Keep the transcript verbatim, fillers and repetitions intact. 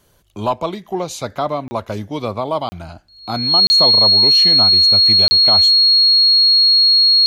La pel·lícula s'acaba amb la caiguda de l'Havana en mans dels revolucionaris de Fidel Castro.